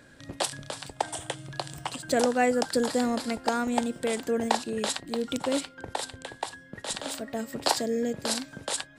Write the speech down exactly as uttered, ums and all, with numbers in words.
तो चलो गाइस अब चलते हैं हम अपने काम यानी पेड़ तोड़ने की ड्यूटी पे, फटाफट चल लेते हैं।